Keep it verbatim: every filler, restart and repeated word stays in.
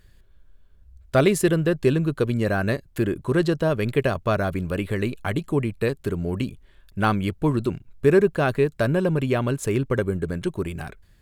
தலைசிறந்த தெலுங்கு கவிஞரான திரு குரஜதா வெங்கட அப்பாராவின் வரிகளை அடிக்கோடிட்ட திரு மோடி, நாம் எப்பொழுதும் பிறருக்காக தன்னலமறியாமல் செயல்பட வேண்டுமென்று கூறினார்.